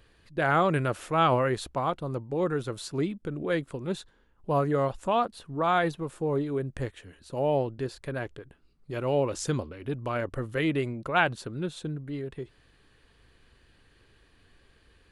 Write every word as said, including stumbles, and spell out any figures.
down in a flowery spot on the borders of sleep and wakefulness, while your thoughts rise before you in pictures, all disconnected, yet all assimilated by a pervading gladsomeness and beauty.